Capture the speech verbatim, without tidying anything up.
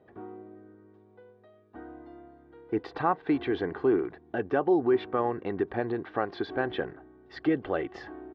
Its top features include a double wishbone independent front suspension, skid plates,